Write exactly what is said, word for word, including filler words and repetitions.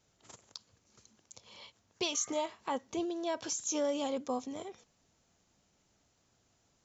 песня а ты меня опустила я любовная